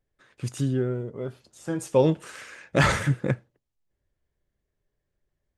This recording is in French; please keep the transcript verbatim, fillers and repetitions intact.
cinquante, euh, ouais, cinquante cents, pardon.